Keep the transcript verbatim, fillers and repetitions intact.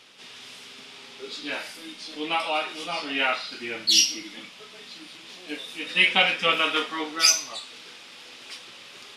Yeah, will not want, will not react to the M B T. If if they cut it to another program.